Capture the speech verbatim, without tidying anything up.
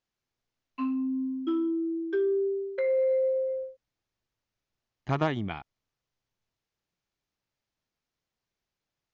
ただいま。